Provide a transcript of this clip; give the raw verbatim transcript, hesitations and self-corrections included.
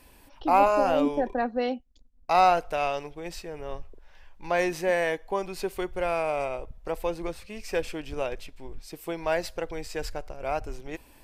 Que você Ah, entra o... pra ver. ah, tá, eu não conhecia não. Mas é, quando você foi pra, pra Foz do Iguaçu, o que que você achou de lá? Tipo, você foi mais pra conhecer as cataratas mesmo?